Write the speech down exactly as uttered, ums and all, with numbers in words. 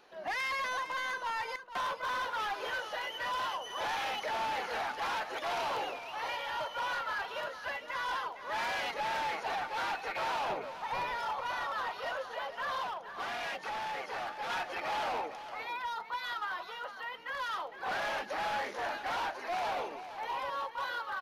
Hey, Obama, you, Obama, you should know. Rankers have got to go. Hey, Obama, you should know. Rankers have got to go. Hey, Obama, you should know. Rankers have got to go. Hey, Obama, you should know. Rankers have got to go. Hey, Obama.